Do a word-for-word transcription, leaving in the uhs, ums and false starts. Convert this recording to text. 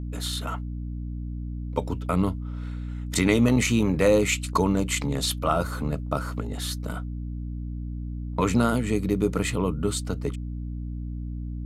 Esa. Pokud ano, přinejmenším déšť konečně spláchne pach města. Možná, že kdyby pršelo dostatečně